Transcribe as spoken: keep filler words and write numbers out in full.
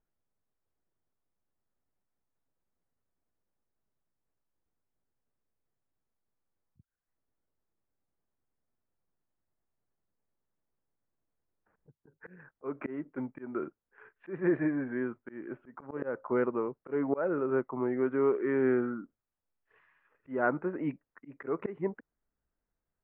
Ok, te entiendo. Sí, sí, sí, sí, sí, estoy, estoy como de acuerdo. Pero igual, o sea, como digo yo, el, si antes, y, y creo que hay gente